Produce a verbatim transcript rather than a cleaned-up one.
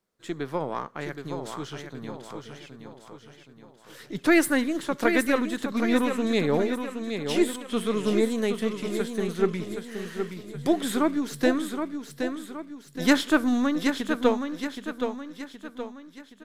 Ciebie woła, a jak nie usłyszysz, to nie otworzysz. I to jest największa tragedia, ludzie tego nie rozumieją. Ci, co zrozumieli, najczęściej coś z tym zrobili. Bóg zrobił z tym jeszcze w momencie, kiedy to